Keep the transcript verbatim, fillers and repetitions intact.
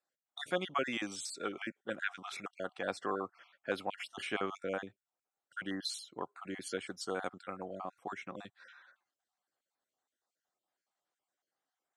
if anybody is uh, an avid listener to the podcast or has watched the show that I produce, or produce, I should say, I haven't done it in a while, unfortunately.